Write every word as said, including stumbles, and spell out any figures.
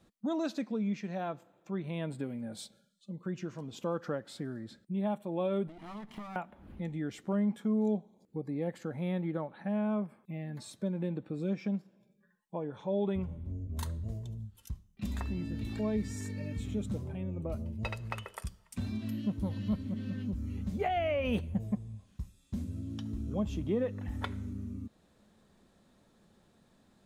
Realistically, you should have three hands doing this. Some creature from the Star Trek series. You have to load the outer cap into your spring tool with the extra hand you don't have and spin it into position while you're holding these in place. It's just a pain in the butt. Yay! Once you get it,